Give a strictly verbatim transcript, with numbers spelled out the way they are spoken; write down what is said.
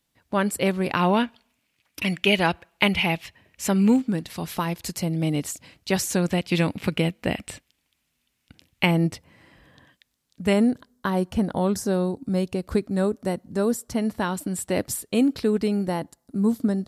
once every hour and get up and have some movement for five to ten minutes, just so that you don't forget that. And then I can also make a quick note that those ten thousand steps, including that movement